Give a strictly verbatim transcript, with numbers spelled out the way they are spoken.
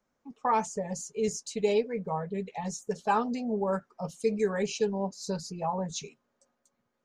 process is today regarded as the founding work of figurational sociology.